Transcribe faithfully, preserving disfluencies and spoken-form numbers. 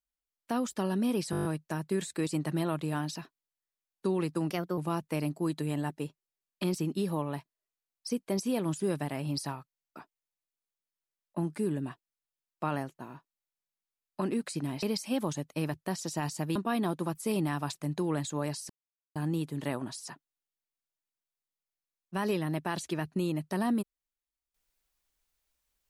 Taustalla meri soittaa tyrskyisintä melodiaansa. Tuuli tunkeutuu vaatteiden kuitujen läpi, ensin iholle, sitten sielun syövereihin saakka. On kylmä, paleltaa. On yksinäistä. Edes hevoset eivät tässä säässä vaan painautuvat seinää vasten tuulen suojassa niityn reunassa. Välillä ne pärskivät niin, että lämmin